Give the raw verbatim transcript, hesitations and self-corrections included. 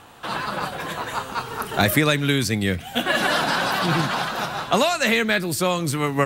I feel I'm losing you. A lot of the hair metal songs were, were